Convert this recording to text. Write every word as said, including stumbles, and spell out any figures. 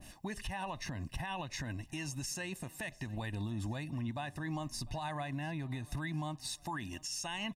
with Calitrin. Calitrin is the safe, effective way to lose weight. When you buy three months supply right now, you'll get three months free. It's science.